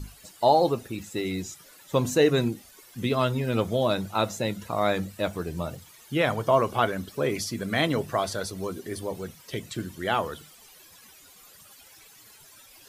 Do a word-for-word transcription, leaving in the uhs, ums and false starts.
all the P Cs. So I'm saving beyond unit of one, I've saved time, effort, and money. Yeah, with Autopilot in place, see, the manual process of what is what would take two to three hours.